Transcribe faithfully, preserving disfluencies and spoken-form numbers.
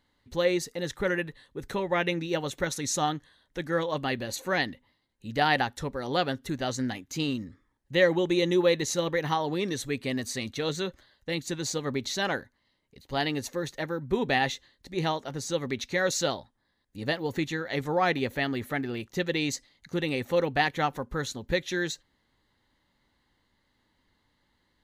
He plays and is credited with co-writing the Elvis Presley song, The Girl of My Best Friend. He died October eleventh, two thousand nineteen. There will be a new way to celebrate Halloween this weekend at Saint Joseph, thanks to the Silver Beach Center. It's planning its first ever Boo Bash to be held at the Silver Beach Carousel. The event will feature a variety of family-friendly activities, including a photo backdrop for personal pictures,